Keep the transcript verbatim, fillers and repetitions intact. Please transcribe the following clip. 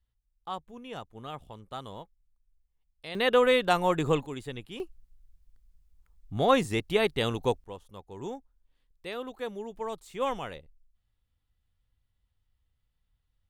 আপুনি আপোনাৰ সন্তানক এনেদৰেই ডাঙৰ-দীঘল কৰিছে নেকি? মই যেতিয়াই তেওঁলোকক প্ৰশ্ন কৰোঁ তেওঁলোকে মোৰ ওপৰত চিঞৰ মাৰে।